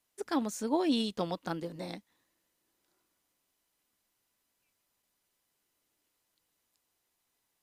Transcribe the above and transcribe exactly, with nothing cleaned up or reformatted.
感もすごいいいと思ったんだよね。